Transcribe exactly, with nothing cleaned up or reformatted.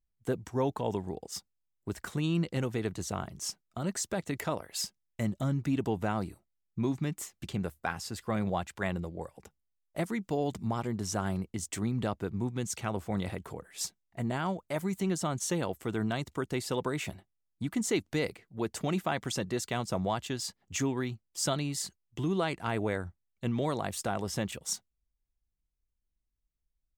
that broke all the rules. With clean, innovative designs, unexpected colors, and unbeatable value, Movement became the fastest-growing watch brand in the world. Every bold, modern design is dreamed up at Movement's California headquarters. And now everything is on sale for their ninth birthday celebration. You can save big with twenty-five percent discounts on watches, jewelry, sunnies, blue light eyewear, and more lifestyle essentials.